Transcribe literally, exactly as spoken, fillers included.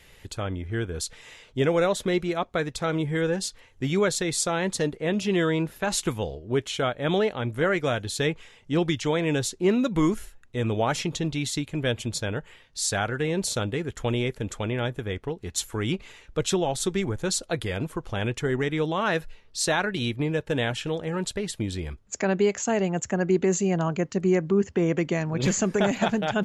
the time you hear this. You know what else may be up by the time you hear this? The U S A Science and Engineering Festival, which, uh, Emily, I'm very glad to say, you'll be joining us in the booth in the Washington, D C Convention Center, Saturday and Sunday, the twenty-eighth and twenty-ninth of April. It's free, but you'll also be with us again for Planetary Radio Live Saturday evening at the National Air and Space Museum. It's going to be exciting. It's going to be busy, and I'll get to be a booth babe again, which is something I haven't done